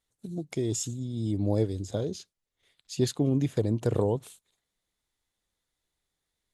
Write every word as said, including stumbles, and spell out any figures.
Como que sí mueven, ¿sabes? Sí es como un diferente rock.